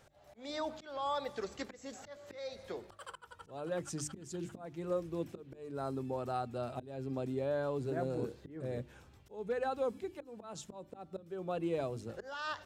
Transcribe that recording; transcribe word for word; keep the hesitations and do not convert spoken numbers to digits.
Mil quilômetros que precisa ser feito. O Alex esqueceu de falar que ele andou também lá no Morada. Aliás, o Marielza. Não é possível. É. Ô, vereador, por que, que não vai asfaltar também o Marielza? Lá